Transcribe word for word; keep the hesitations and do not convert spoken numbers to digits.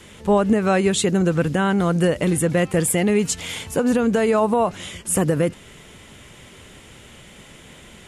podneva. Još jednom dobar dan od Elizabete Arsenović. S obzirom da je ovo sada već